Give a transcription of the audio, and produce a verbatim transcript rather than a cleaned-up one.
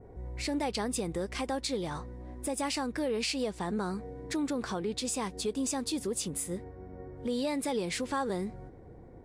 声带长茧得开刀治疗，再加上个人事业繁忙，重重考虑之下，决定向剧组请辞。李艳在脸书发文。